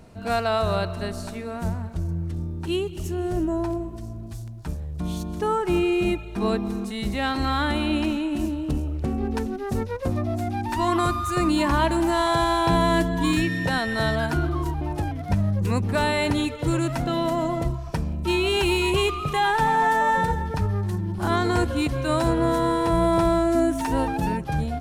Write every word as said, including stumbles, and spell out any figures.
だから私はいつも一人ぼっちじゃない。この次春が来たなら迎えに来ると言った。あの人が